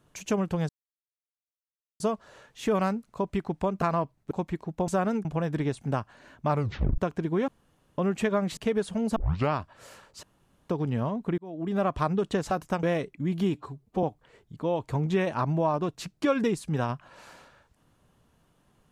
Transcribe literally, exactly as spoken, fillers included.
추첨을 통해서 시원한 커피 쿠폰 단업 커피 쿠폰 사는 보내드리겠습니다. 많은 부탁드리고요. 오늘 최강시 케이비에스 홍사부자 더군요. 그리고 우리나라 반도체 사대탕 위기 극복 이거 경제 안보와도 직결돼 있습니다.